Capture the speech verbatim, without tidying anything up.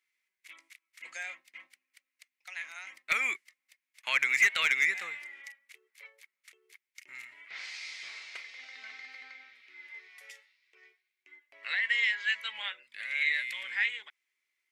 Ok không? Con nào hả? Ừ. Thôi đừng giết tôi, đừng giết tôi. Ừ. Ladies and gentlemen, thì tôi thấy